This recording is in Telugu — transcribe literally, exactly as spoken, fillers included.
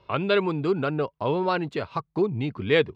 అందరి ముందు నన్ను అవమానించే హక్కు నీకు లేదు.